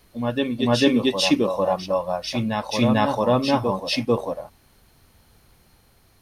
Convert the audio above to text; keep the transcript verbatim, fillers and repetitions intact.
اومده میگه اومده چی, میگه چی بخورم لاغر، چی نخورم, چی نخورم نه چی بخورم.